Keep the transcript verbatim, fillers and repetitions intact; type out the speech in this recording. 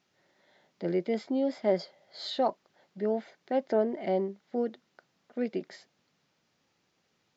The latest news has shocked both patrons and food critics.